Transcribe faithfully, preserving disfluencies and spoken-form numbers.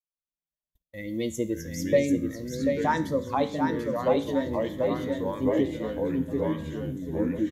Incidents of Spain, times of high times of high inflation,